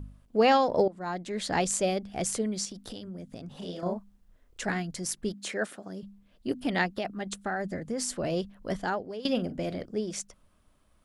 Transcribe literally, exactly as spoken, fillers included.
"Well, Old Rogers," I said, as soon as he came within hail, trying to speak cheerfully, "you cannot get much farther this way without waiting a bit at least."